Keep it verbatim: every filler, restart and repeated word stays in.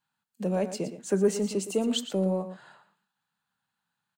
Давайте согласимся с тем, что